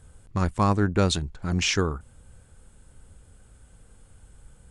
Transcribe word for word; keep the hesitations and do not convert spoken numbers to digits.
My father doesn't, I'm sure.